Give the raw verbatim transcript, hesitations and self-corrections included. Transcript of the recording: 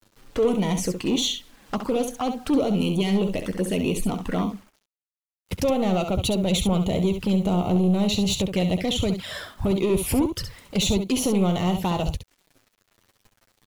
tornászok is, akkor az ad, tud adni egy ilyen löketet az egész napra. Tornával kapcsolatban is mondta egyébként a, a Lina, és ez is tök érdekes, hogy, hogy ő fut, és hogy iszonyúan elfáradt.